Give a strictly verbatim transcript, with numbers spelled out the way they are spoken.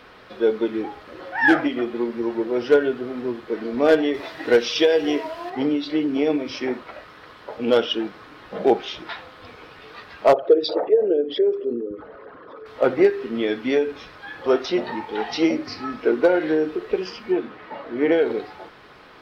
Да, были, любили друг друга, уважали друг друга, понимали, прощали и несли немощи нашей общей. А второстепенное все остальное. Обед, не обед, платить, не платить и так далее. Это второстепенно, уверяю вас.